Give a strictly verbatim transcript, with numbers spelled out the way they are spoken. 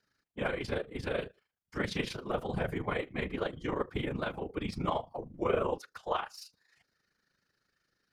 You know, he's a he's a British level heavyweight, maybe like European level, but he's not a world class